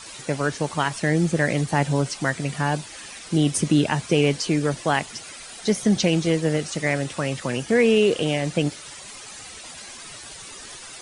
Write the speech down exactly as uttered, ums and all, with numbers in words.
The virtual classrooms that are inside Holistic Marketing Hub need to be updated to reflect just some changes of Instagram in twenty twenty-three and things